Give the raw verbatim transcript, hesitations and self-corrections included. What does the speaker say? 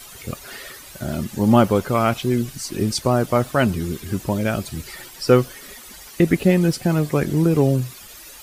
Um, well, my boycott actually was inspired by a friend who who pointed out to me. So it became this kind of like little